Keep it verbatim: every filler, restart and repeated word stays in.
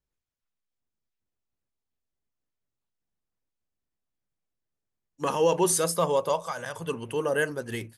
ما هو بص يا اسطى، هو توقع اللي هياخد البطوله ريال مدريد.